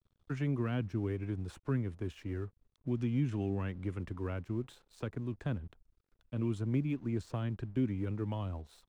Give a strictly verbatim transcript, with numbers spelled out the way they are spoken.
Pershing graduated in the spring of this year, with the usual rank given to graduates, second lieutenant, and was immediately assigned to duty under Miles.